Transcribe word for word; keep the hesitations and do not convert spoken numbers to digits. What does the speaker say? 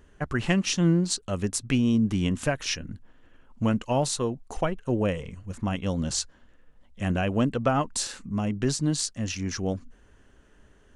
Apprehensions of its being the infection went also quite away with my illness, and I went about my business as usual.